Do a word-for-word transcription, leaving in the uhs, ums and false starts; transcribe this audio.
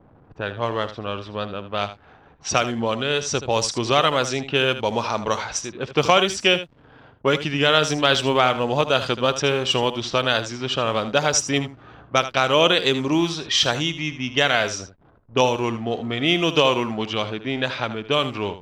بهترین ها رو براتون آرزومندم و صمیمانه سپاسگزارم از اینکه با ما همراه هستید. افتخاری است که با یکی دیگر از این مجموعه برنامه‌ها در خدمت شما دوستان عزیز شنونده هستیم و قرار امروز شهیدی دیگر از دارالمؤمنین و دارالمجاهدین همدان رو